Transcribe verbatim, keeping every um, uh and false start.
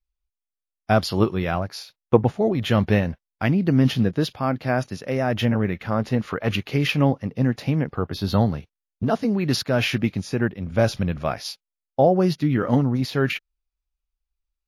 Absolutely, Alex. But before we jump in, I need to mention that this podcast is A I-generated content for educational and entertainment purposes only. Nothing we discuss should be considered investment advice. Always do your own research